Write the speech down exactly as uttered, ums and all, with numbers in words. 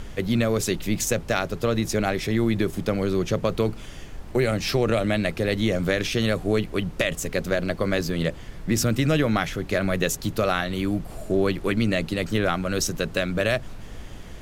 Egy Ineos, egy Quickstep, tehát a tradicionálisan jó időfutamozó csapatok olyan sorral mennek el egy ilyen versenyre, hogy, hogy perceket vernek a mezőnyre. Viszont így nagyon máshogy kell majd ezt kitalálniuk, hogy, hogy mindenkinek nyilván van összetett embere.